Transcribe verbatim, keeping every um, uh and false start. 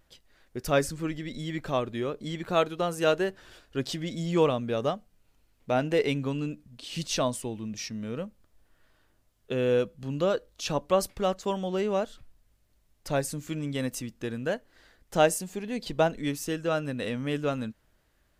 Ve Tyson Fury gibi iyi bir kardiyo. İyi bir kardiyodan ziyade rakibi iyi yoran bir adam. Ben de Ngannou'nun hiç şansı olduğunu düşünmüyorum. Ee, bunda çapraz platform olayı var. Tyson Fury'nin gene tweetlerinde. Tyson Fury diyor ki ben U F C eldivenlerini, M M A eldivenlerini